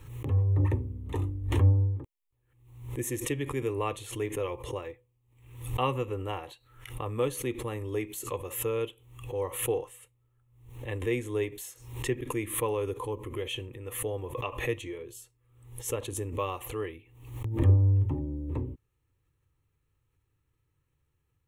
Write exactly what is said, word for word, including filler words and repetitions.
This is typically the largest leap that I'll play. Other than that, I'm mostly playing leaps of a third or a fourth, and these leaps typically follow the chord progression in the form of arpeggios, such as in bar three.